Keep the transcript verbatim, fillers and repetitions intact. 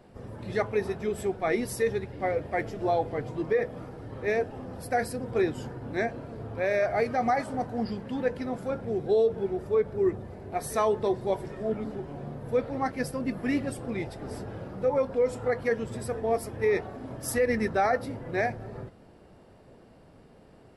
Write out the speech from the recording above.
que já presidiu o seu país, seja de partido A ou partido B, é, estar sendo preso, né? É, ainda mais numa conjuntura que não foi por roubo, não foi por assalto ao cofre público, foi por uma questão de brigas políticas. Então eu torço para que a justiça possa ter serenidade, né?